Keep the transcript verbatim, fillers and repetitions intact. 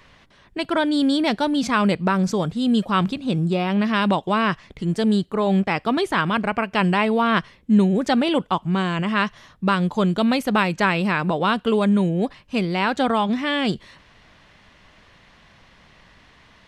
ในกรณีนี้เนี่ยก็มีชาวเน็ตบางส่วนที่มีความคิดเห็นแย้งนะคะบอกว่าถึงจะมีกรงแต่ก็ไม่สามารถรับประกันได้ว่าหนูจะไม่หลุดออกมานะคะบางคนก็ไม่สบายใจค่ะบอกว่ากลัวหนูเห็นแล้วจะร้องไห้